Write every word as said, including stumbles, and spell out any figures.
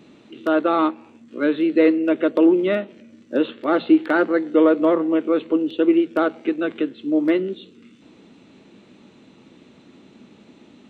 Està resident a Catalunya es faci càrrec de l'enorme responsabilitat que en aquests moments